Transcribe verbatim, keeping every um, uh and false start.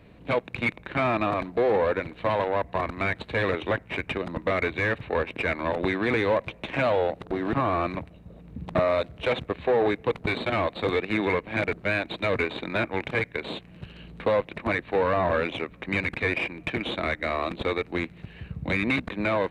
help keep Kahn on board and follow up on Max Taylor's lecture to him about his Air Force general, we really ought to tell Kahn uh, just before we put this out so that he will have had advance notice, and that will take us twelve to twenty-four hours of communication to Saigon, so that we, we need to know if